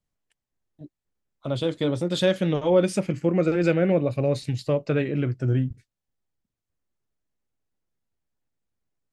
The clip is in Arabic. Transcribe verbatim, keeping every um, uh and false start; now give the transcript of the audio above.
انا شايف كده، بس انت شايف ان هو لسه في الفورمه زي زمان، ولا خلاص مستواه ابتدى يقل بالتدريج؟